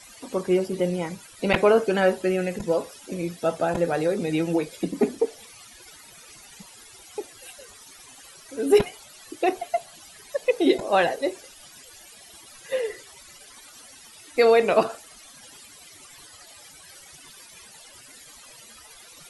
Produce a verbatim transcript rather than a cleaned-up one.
porque ellos sí tenían. Y me acuerdo que una vez pedí un Xbox y mi papá le valió y me dio un Wii. Sí. Y yo, órale. Qué bueno.